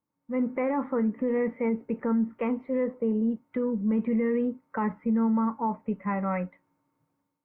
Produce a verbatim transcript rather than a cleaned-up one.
When parafollicular cells become cancerous they lead to medullary carcinoma of the thyroid.